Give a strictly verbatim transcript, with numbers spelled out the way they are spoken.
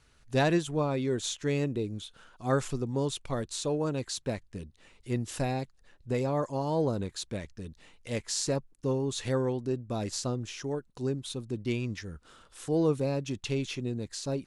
That is why your strandings are for the most part so unexpected. In fact, they are all unexpected, except those heralded by some short glimpse of the danger, full of agitation and excitement